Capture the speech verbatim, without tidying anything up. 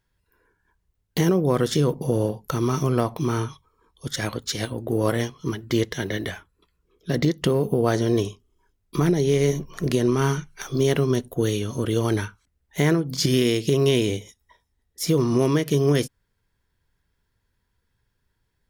En owoto ci o ka ma olok ma ocako cek ogure madit adada. Ladito owaco ni man aye gin ma amyero me kweyo Oriona. En ojer ki ngeye ci omwome ki ngwec.